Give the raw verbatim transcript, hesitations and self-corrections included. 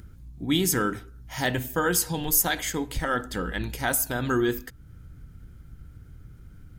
Wizard had the first homosexual character and cast member with